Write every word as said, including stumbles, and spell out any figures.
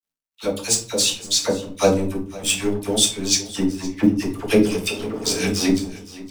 La prestation s'accompagne de plusieurs danseuses qui exécutent des chorégraphies pour cette exécution.